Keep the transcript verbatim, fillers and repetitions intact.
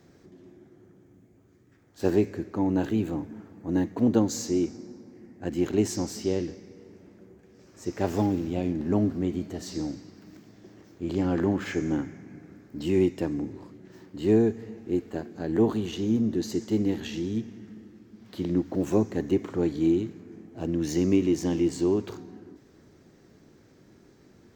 Vous savez que quand on arrive en, en un condensé à dire l'essentiel, c'est qu'avant il y a une longue méditation, il y a un long chemin. Dieu est amour. Dieu est à, à l'origine de cette énergie qu'il nous convoque à déployer, à nous aimer les uns les autres,